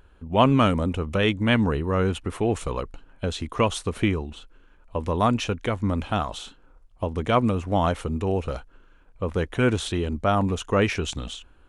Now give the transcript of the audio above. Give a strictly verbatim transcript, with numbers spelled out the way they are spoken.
One moment of vague memory rose before Philip as he crossed the fields, of the lunch at Government House, of the governor's wife and daughter, of their courtesy and boundless graciousness,